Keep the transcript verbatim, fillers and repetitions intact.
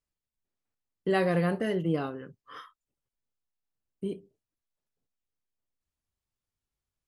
La garganta del diablo. Y